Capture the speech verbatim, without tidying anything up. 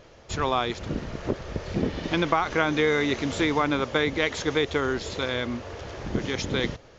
Centralised. In the background there you can see one of the big excavators. Um, they're just uh,